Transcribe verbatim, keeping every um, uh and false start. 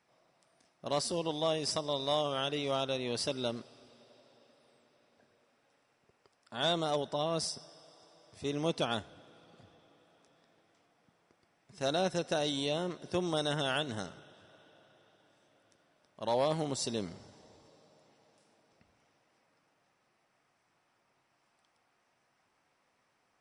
رسول الله صلى الله عليه وعلى آله وسلم عام أوطاس في المتعة ثلاثة أيام ثم نهى عنها، رواه مسلم.